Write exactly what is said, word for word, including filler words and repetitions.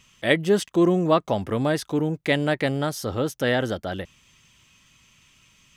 Adjust करूंक वा compromise करूंक केन्ना केन्ना सहज तयार जाताले.